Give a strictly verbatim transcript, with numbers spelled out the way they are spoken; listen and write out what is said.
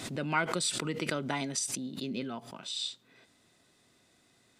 the Marcos political dynasty in Ilocos.